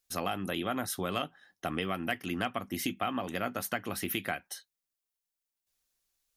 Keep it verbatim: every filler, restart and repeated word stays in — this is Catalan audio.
Zelanda i Veneçuela també van declinar participar malgrat estar classificats.